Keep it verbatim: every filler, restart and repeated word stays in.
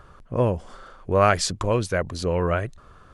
Oh, well, I suppose that was all right.